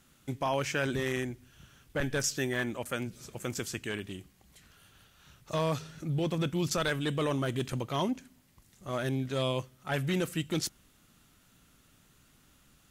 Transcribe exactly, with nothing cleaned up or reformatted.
PowerShell in pen testing and offense, offensive security. Uh, both of the tools are available on my GitHub account, uh, and uh, I've been a frequent